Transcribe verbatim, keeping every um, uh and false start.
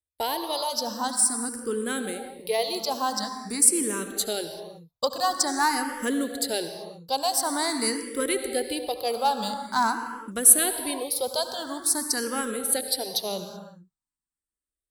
पालवला जहाज सभक तुलनामे गैली जहाजक बेसी लाभ छल। ओकरा चलायब हल्लुक छल, कने समय लेल त्वरित गति पकड़बामे आ बसात बिनु स्वतंत्र रूपसँ चलबामे सक्षम छल।